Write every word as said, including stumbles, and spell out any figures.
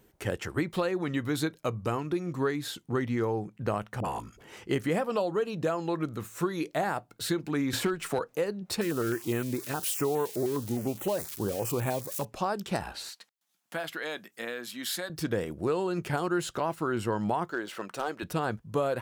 Catch a replay when you visit abounding grace radio dot com. If you haven't already downloaded the free app, simply search for Ed Taylor in the App Store or Google Play. We also have a podcast. Pastor Ed, as you said today, we'll encounter scoffers or mockers from time to time, but